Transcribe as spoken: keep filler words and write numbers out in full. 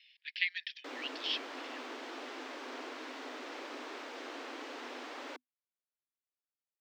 I came into the world to serve you.